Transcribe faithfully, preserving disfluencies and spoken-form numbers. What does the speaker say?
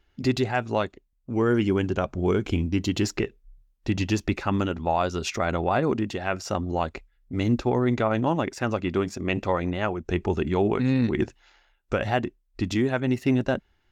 Did you have like, wherever you ended up working, did you just get, did you just become an advisor straight away, or did you have some like mentoring going on? Like, it sounds like you're doing some mentoring now with people that you're working mm. with, but how did, did you have anything at that?